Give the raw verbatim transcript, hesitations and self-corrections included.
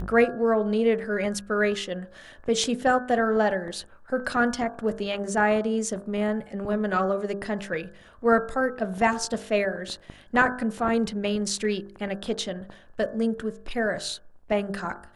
The great world needed her inspiration, but she felt that her letters, her contact with the anxieties of men and women all over the country, were a part of vast affairs, not confined to Main Street and a kitchen, but linked with Paris, Bangkok,